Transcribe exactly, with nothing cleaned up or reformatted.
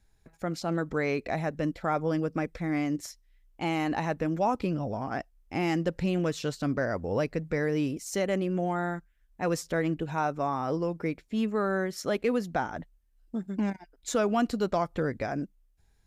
from summer break. I had been traveling with my parents and I had been walking a lot, and the pain was just unbearable. I could barely sit anymore. I was starting to have uh, low-grade fevers. Like, it was bad. Mm-hmm. So I went to the doctor again.